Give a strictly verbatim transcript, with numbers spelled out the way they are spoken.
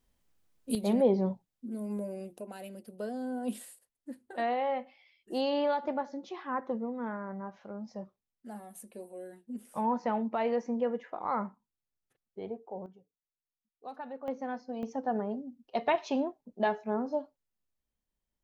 E É de mesmo. não, não tomarem muito banho. É, e lá tem bastante rato, viu, na, na França. Nossa, que horror. Nossa, é um país assim que eu vou te falar. Misericórdia. Eu acabei conhecendo a Suíça também. É pertinho da França.